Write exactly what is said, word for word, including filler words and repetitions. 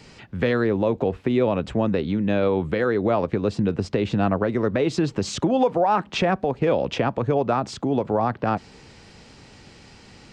Very local feel, and it's one that you know very well if you listen to the station on a regular basis. The School of Rock, Chapel Hill. chapel hill dot school of rock dot com.